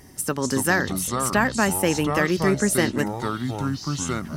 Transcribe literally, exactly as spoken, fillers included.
desserts. Start by saving thirty-three percent with thirty-three percent